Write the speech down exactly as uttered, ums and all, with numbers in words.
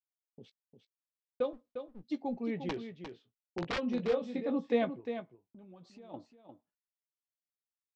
Então, então o que concluir disso? disso? O trono de Deus fica no templo, no Monte Sião.